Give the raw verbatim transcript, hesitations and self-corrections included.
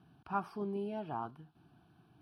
passionerad